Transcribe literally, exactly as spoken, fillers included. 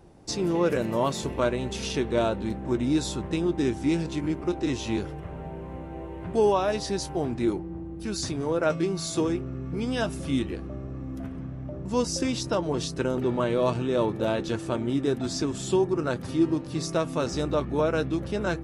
O senhor é nosso parente chegado e por isso tem o dever de me proteger. Boaz respondeu: que o senhor abençoe, minha filha. Você está mostrando maior lealdade à família do seu sogro naquilo que está fazendo agora do que naquilo